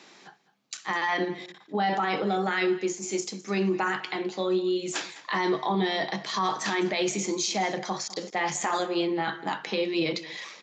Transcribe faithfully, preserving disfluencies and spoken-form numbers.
um, whereby it will allow businesses to bring back employees um, on a, a part-time basis and share the cost of their salary in that, that period.